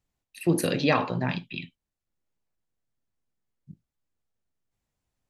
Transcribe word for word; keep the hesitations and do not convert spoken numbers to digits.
负责要的那一边。